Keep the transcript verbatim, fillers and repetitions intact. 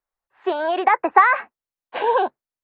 新入りだってさ。